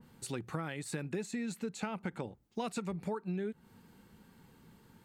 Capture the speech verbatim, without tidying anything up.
Leslie Price, and this is The Topical. Lots of important news.